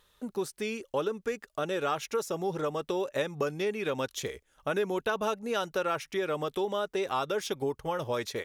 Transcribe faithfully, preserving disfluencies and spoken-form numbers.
કુસ્તી ઓલિમ્પિક અને રાષ્ટ્રસમૂહ રમતો એમ બંનેની રમત છે અને મોટાભાગની આંતરરાષ્ટ્રીય રમતોમાં તે આદર્શ ગોઠવણ હોય છે.